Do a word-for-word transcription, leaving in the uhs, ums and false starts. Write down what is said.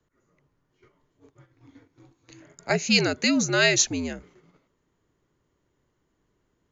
афина ты узнаешь меня